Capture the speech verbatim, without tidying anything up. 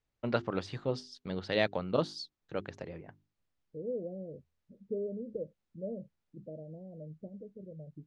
Juntas por los hijos, me gustaría con dos, creo que estaría bien. Oh, wow, qué bonito. No, y para nada, me encanta ese romanticismo.